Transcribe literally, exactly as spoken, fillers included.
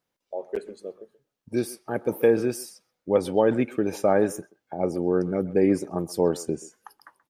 This hypothesis was widely criticized as were not based on sources.